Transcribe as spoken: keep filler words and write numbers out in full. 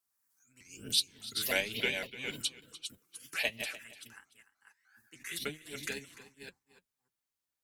means they have pet.